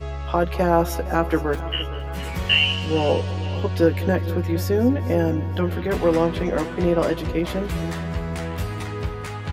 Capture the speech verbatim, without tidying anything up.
podcast afterward. We'll hope to connect with you soon, and don't forget we're launching our prenatal education